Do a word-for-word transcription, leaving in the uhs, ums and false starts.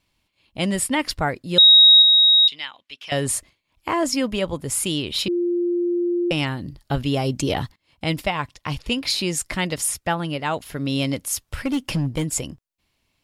In this next part, you'll Janelle, because as you'll be able to see, she's a fan of the idea. In fact, I think she's kind of spelling it out for me, and it's pretty convincing.